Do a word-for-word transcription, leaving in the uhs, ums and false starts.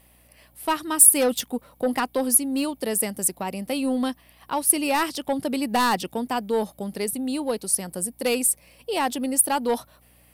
Farmacêutico, com quatorze mil trezentas e quarenta e um, auxiliar de contabilidade, contador, com treze mil oitocentos e três e administrador,